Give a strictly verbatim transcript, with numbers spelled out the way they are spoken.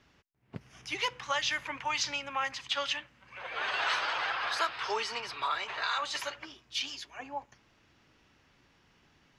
Do you get pleasure from poisoning the minds of children? It's not poisoning his mind. I was just like, hey, geez, why are you all...